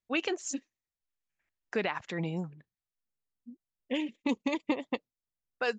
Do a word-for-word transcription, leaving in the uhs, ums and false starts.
We can. s- Good afternoon. But